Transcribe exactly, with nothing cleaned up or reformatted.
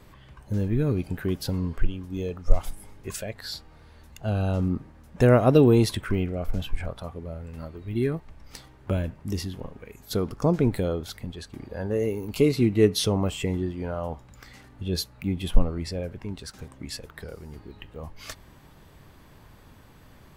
And there we go, we can create some pretty weird rough effects. Um, there are other ways to create roughness, which I'll talk about in another video, but this is one way. So the clumping curves can just give you that. And in case you did so much changes, you know, you just you just want to reset everything, just click reset curve and you're good to go.